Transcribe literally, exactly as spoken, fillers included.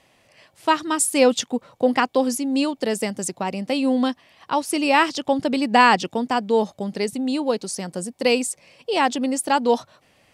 Farmacêutico, com quatorze mil trezentas e quarenta e uma, auxiliar de contabilidade, contador, com treze mil oitocentos e três e administrador,